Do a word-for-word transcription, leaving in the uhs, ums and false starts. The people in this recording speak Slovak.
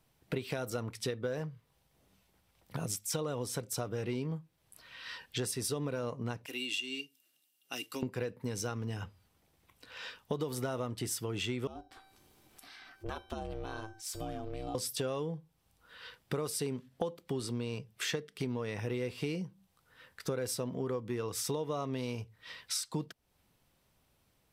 prichádzam k tebe a z celého srdca verím, že si zomrel na kríži aj konkrétne za mňa. Odovzdávam ti svoj život, naplň ma svojou milosťou, prosím, odpusť mi všetky moje hriechy, ktoré som urobil slovami, skutkami